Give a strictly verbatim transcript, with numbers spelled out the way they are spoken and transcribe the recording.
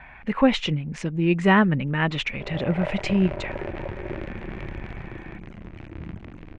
The questionings of the examining magistrate had over-fatigued her.